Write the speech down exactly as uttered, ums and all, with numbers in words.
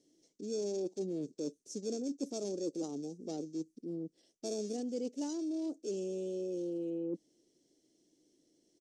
Io comunque sicuramente farò un reclamo, guardi, mhmm, farò un grande reclamo e